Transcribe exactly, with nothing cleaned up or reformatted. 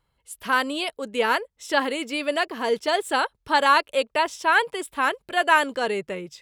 स्थानीय उद्यान शहरी जीवनक हलचलसँ फराक एकटा शान्त स्थान प्रदान करैत अछि।